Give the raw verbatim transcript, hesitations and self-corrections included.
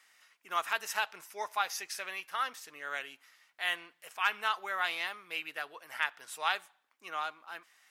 You know, I've had this happen four, five, six, seven, eight times to me already. And if I'm not where I am, maybe that wouldn't happen. So I've, you know, I'm, I'm,